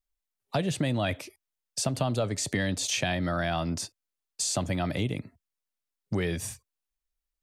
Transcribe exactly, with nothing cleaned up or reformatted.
I just mean like sometimes I've experienced shame around something I'm eating with